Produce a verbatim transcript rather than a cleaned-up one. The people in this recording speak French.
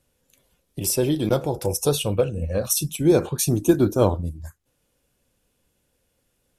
Il s'agit d'une importante station balnéaire située à proximité de Taormine.